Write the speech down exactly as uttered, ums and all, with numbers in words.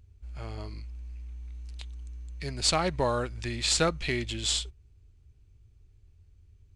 um, in the sidebar, the subpages